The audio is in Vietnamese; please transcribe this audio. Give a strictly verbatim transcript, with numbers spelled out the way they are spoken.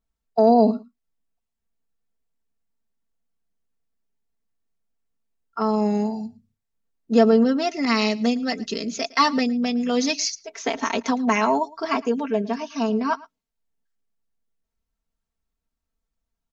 Ồ, ờ, giờ mình mới biết là bên vận chuyển sẽ à, bên bên logistics sẽ phải thông báo cứ hai tiếng một lần cho khách hàng đó.